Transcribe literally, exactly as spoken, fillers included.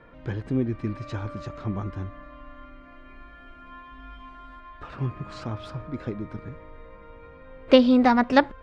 पहले तो मेरे दिल की चाहत जख्म बांधन, पर उनमें को साफ साफ दिखाई देता है। ते हिंदा मतलब